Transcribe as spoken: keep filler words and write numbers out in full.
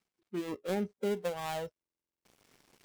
to instabilize